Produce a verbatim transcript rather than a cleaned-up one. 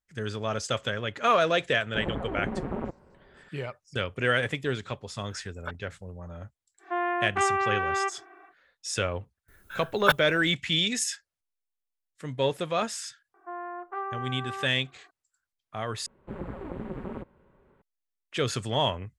there's a lot of stuff that I like. Oh, I like that, and then I don't go back to it. Yeah. So, but there, I think there's a couple songs here that I definitely want to add to some playlists. So, a couple of better E Ps from both of us, and we need to thank our Joseph Long